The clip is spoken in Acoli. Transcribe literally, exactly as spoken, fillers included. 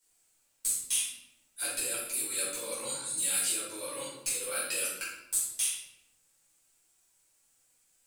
Adek i wi aboro nya ki aboro kelo adek.